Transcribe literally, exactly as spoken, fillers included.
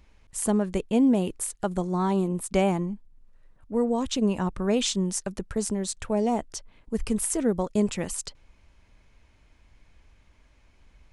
Some of the inmates of the lion's den were watching the operations of the prisoner's toilette with considerable interest.